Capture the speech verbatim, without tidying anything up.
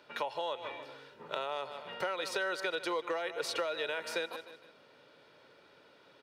Cajon. Uh, apparently Sarah's going to do a great Australian accent.